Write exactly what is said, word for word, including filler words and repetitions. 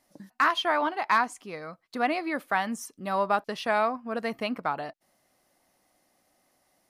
Asher, I wanted to ask you, do any of your friends know about the show? What do they think about it?